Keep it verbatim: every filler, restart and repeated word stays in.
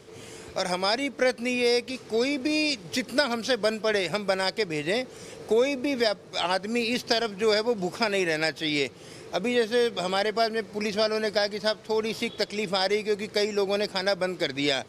और हमारी प्रयत्न ये है कि कोई भी जितना हमसे बन पड़े हम बना के भेजें। कोई भी आदमी इस तरफ जो है वो भूखा नहीं रहना चाहिए। अभी जैसे हमारे पास में पुलिस वालों ने कहा कि साहब थोड़ी सी तकलीफ़ आ रही क्योंकि कई लोगों ने खाना बंद कर दिया।